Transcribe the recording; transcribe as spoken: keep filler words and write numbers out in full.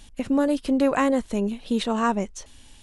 If money can do anything, he shall have it.